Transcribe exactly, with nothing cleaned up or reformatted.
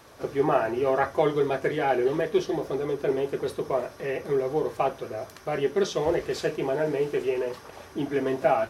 a più mani, io raccolgo il materiale, lo metto su, ma fondamentalmente questo qua è un lavoro fatto da varie persone che settimanalmente viene implementato.